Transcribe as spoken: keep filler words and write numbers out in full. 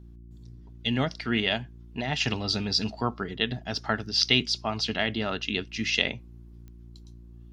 In North Korea, nationalism is incorporated as part of the state-sponsored ideology of Juche.